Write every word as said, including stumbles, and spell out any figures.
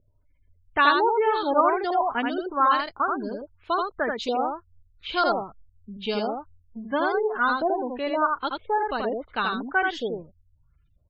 તાલુવ્ય હરોળનો અનુસ્વાર અંગ ફક્ત ચ, છ, જ, ઝની આગળ મૂકેલા અક્ષર પર જ કામ કરશે.